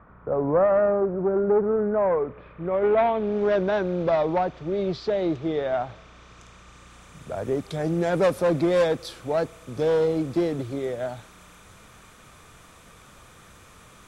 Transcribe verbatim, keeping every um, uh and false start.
The world will little note, nor long remember what we say here, but it can never forget what they did here.